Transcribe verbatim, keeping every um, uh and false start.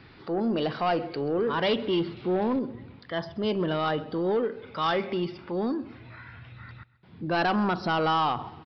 spoon மிளகாய்த்தூள், அரை teaspoon Kashmir மிளகாய்த்தூள், கால் டீஸ்பூன் கரம் மசாலா,